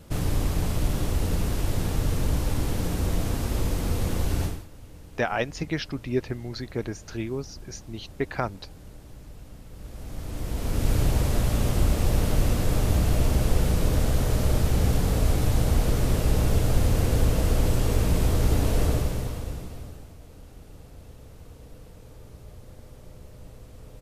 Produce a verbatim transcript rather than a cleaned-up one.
Der einzige studierte Musiker des Trios ist nicht bekannt.